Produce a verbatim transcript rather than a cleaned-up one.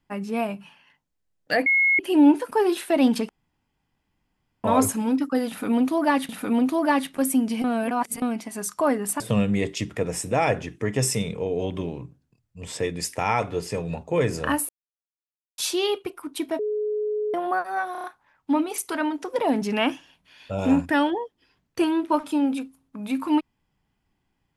verdade é. Aqui tem muita coisa diferente. Aqui. Ó, eu Nossa, muita coisa diferente. Muito lugar, tipo, foi muito lugar, tipo assim, de restaurante, essas coisas, sabe? gastronomia típica da cidade, porque assim, ou, ou do, não sei, do estado, assim, alguma coisa. Assim, típico, tipo, é uma, uma mistura muito grande, né? Ah, Então, tem um pouquinho de, de comida.